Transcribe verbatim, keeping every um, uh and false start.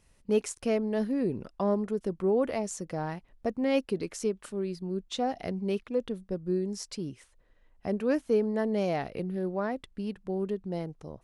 Next came Nahun, armed with a broad assegai, but naked except for his mucha and necklet of baboon's teeth, and with them Nanea in her white bead-bordered mantle.